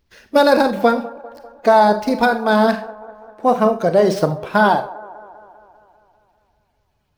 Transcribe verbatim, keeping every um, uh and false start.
มาแล้วท่านฟังกาที่ผ่านมาพวกเขาก็ได้สัมภาษณ์